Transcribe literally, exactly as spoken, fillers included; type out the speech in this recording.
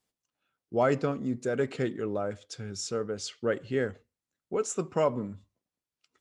Why don't you dedicate your life to his service right here? What's the problem?